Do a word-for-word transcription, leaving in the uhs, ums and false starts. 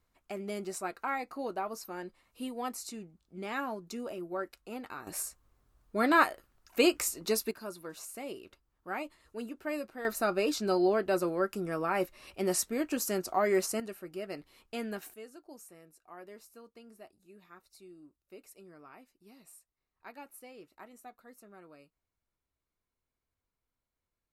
and then just like, all right, cool, that was fun. He wants to now do a work in us. We're not fixed just because we're saved, right? When you pray the prayer of salvation, the Lord does a work in your life. In the spiritual sense, are your sins are forgiven? In the physical sense, are there still things that you have to fix in your life? Yes. I got saved. I didn't stop cursing right away.